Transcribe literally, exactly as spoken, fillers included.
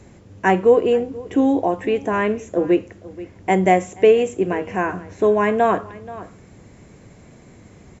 I go in two or three times a week, and there's space in my car, so why not?